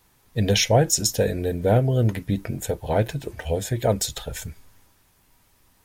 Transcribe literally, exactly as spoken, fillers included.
In der Schweiz ist er in den wärmeren Gebieten verbreitet und häufig anzutreffen.